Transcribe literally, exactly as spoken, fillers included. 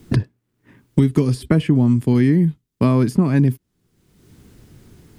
We've got a special one for you. Well, it's not anything